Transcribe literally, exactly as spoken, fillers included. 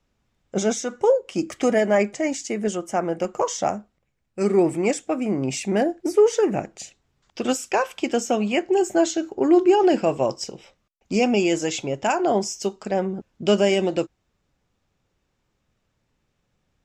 że szypułki, które najczęściej wyrzucamy do kosza, również powinniśmy zużywać. Truskawki to są jedne z naszych ulubionych owoców. Jemy je ze śmietaną, z cukrem, dodajemy do